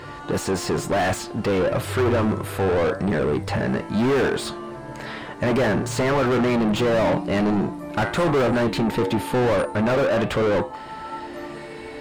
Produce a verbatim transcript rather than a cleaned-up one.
This is his last day of freedom for nearly ten years. And again, Sam would remain in jail, and in October of nineteen fifty-four, another editorial